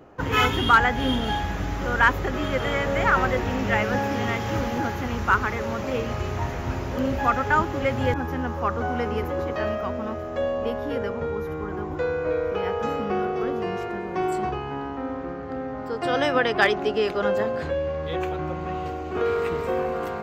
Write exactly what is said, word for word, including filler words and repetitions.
হচ্ছে বালাজি মুখ। তো রাস্তা দিয়ে যেতে যেতে আমাদের যিনি ড্রাইভার ছিলেন আর কি, উনি হচ্ছেন এই পাহাড়ের মধ্যে এই উনি ফটোটাও তুলে দিয়ে হচ্ছেন ফটো তুলে দিয়েছেন, সেটা আমি কখনো দেখিয়ে দেবো, পোস্ট করে দেবো। এত সুন্দর করে জিনিসটা রয়েছে। তো চলো এবারে গাড়ির দিকে এগোনো যাক।